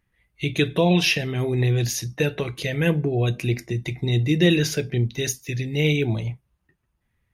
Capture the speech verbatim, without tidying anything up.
Iki tol šiame universiteto kieme buvo atlikti tik nedidelės apimties tyrinėjimai.